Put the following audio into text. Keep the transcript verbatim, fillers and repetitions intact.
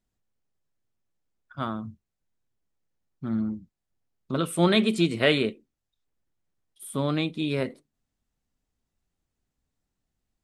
हाँ। हम्म। मतलब सोने की चीज है ये। सोने की है।